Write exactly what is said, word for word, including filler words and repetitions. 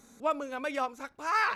ว่ามึงอะไม่ยอมซักผ้า